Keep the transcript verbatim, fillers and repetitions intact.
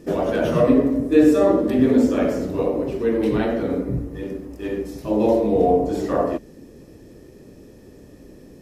like that. So I mean, there's some bigger mistakes as well, which when we make them, it, it's a lot more destructive.